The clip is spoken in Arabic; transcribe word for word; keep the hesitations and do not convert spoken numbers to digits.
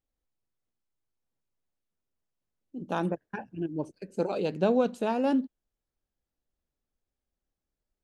انت عندك حق، انا موافقك في رايك دوت فعلا.